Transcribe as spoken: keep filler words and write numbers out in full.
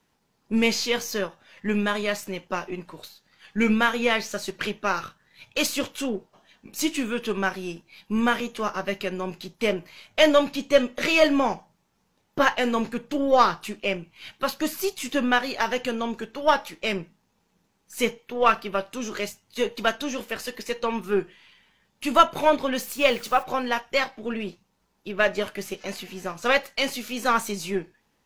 Mes chères sœurs, le mariage n'est pas une course. Le mariage, ça se prépare. Et surtout, si tu veux te marier, marie-toi avec un homme qui t'aime. Un homme qui t'aime réellement. Pas un homme que toi, tu aimes. Parce que si tu te maries avec un homme que toi, tu aimes, c'est toi qui vas toujours rester, qui va toujours faire ce que cet homme veut. Tu vas prendre le ciel, tu vas prendre la terre pour lui. Il va dire que c'est insuffisant. Ça va être insuffisant à ses yeux.